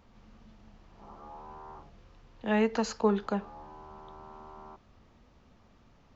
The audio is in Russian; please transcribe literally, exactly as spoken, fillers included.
а это сколько